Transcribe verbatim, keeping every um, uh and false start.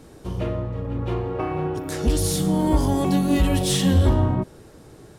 I could have sworn that we'd return.